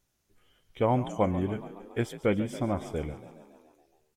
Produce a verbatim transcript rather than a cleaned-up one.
quarante-trois mille Espaly-Saint-Marcel